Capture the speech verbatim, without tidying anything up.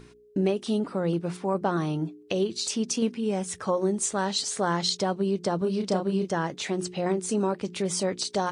Make inquiry before buying. H T T P S colon slash slash w w w dot transparency market research dot